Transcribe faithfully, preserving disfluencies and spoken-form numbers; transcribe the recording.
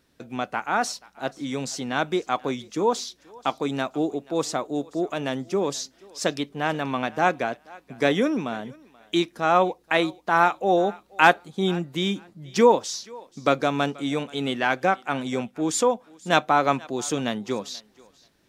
Mataas at iyong sinabi, ako'y Diyos, ako'y nauupo sa upuan ng Diyos sa gitna ng mga dagat, gayunman, ikaw ay tao at hindi Diyos, bagaman iyong inilagak ang iyong puso na parang puso ng Diyos.